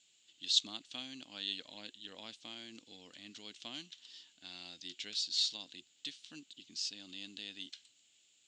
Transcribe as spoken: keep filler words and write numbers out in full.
your smartphone, that is your iPhone or Android phone. Uh, the address is slightly different. You can see on the end there the